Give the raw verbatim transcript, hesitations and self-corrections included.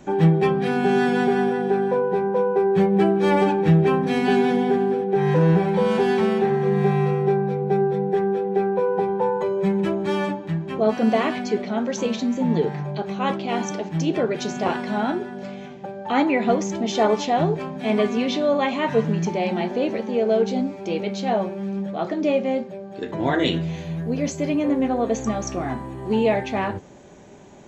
Welcome back to Conversations in Luke, a podcast of deeper riches dot com. I'm your host, Michelle Cho, and as usual, I have with me today my favorite theologian, David Cho. Welcome, David. Good morning. We are sitting in the middle of a snowstorm. We are trapped